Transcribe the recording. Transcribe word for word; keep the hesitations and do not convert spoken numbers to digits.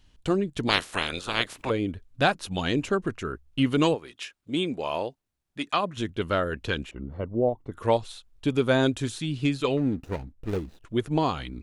Turning to my friends, I explained, "That's my interpreter, Ivanovich." Meanwhile, the object of our attention had walked across to the van to see his own trump placed with mine.